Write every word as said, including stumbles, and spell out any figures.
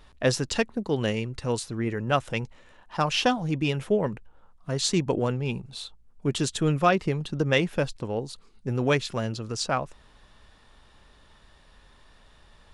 As the technical name tells the reader nothing, how shall he be informed? I see but one means, which is to invite him to the May festivals in the wastelands of the South.